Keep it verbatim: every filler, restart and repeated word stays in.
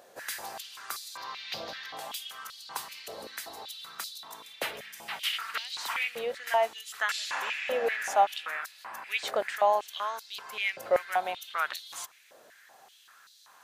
FlashStream utilizes standard B P Win software, which controls all B P M programming products.